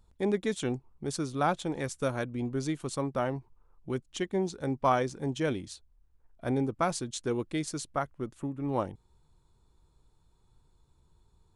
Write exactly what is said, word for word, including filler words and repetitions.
In the kitchen, Missus Latch and Esther had been busy for some time with chickens and pies and jellies, and in the passage there were cases packed with fruit and wine.